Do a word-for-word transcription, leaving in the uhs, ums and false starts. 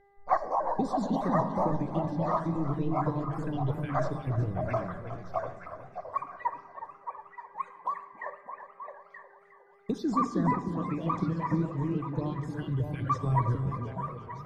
This is a track from the internationally renowned sound effects of Everland. This is a sample from the Ultimate Real Real Dog Sound Effects Library.